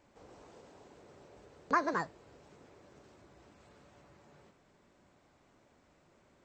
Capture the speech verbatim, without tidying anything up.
まずまず